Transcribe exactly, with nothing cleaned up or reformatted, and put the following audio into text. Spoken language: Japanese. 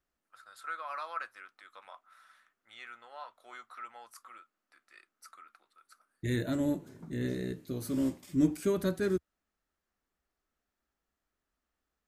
確かにそれが現れてるっていうか、まあ見えるのはこういう車を作るって言って作るってことですかね。えーあの、えーっと、その目標を立てる